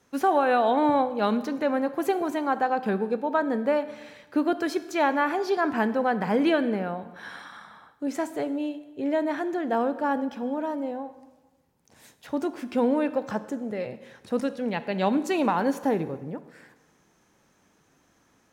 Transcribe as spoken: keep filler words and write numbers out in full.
무서워요. 어, 염증 때문에 고생고생하다가 결국에 뽑았는데 그것도 쉽지 않아 한 시간 반 동안 난리였네요. 의사쌤이 일 년에 한둘 나올까 하는 경우라네요. 저도 그 경우일 것 같은데 저도 좀 약간 염증이 많은 스타일이거든요.